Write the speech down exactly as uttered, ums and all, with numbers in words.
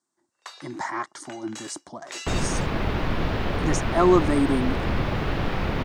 impactful in this play. This, this elevating